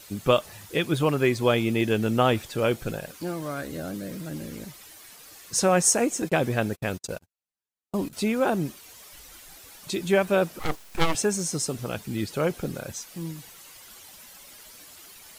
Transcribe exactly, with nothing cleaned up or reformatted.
but it was one of these where you needed a knife to open it. Oh, right. Yeah, I know. I know, yeah. So I say to the guy behind the counter, oh, do you um, do, do you have a, a pair of scissors or something I can use to open this? Mm.